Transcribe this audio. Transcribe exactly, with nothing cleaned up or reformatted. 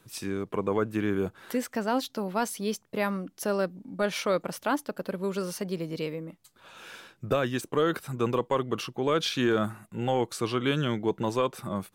продавать деревья. Ты сказал, что у вас есть прям целое большое пространство, которое вы уже засадили деревьями. Да, есть проект «Дендропарк Большекулачье», но, к сожалению, год назад